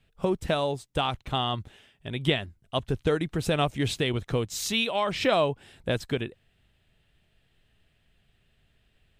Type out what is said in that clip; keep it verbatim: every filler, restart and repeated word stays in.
hotels dot com. And again, up to thirty percent off your stay with code C R Show. That's good at